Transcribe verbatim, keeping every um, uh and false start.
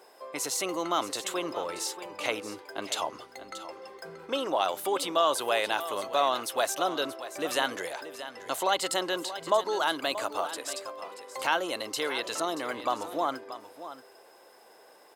is a single mum to twin boys, Caden and Tom. Meanwhile, forty miles away in affluent Barnes, West London, lives Andrea, a flight attendant, model and makeup artist. Callie, an interior designer and mum of one,